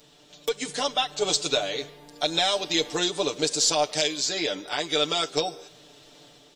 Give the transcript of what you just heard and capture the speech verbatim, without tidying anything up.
But you've come back to us today, and now with the approval of Mister Sarkozy and Angela Merkel,